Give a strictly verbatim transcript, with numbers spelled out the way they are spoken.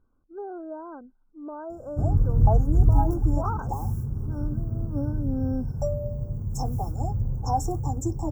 Marianne, my angel, my wife. 전방에 과속 방지턱